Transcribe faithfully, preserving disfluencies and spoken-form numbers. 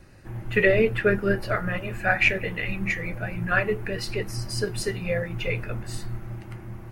Today, Twiglets are manufactured in Aintree by United Biscuits subsidiary Jacobs.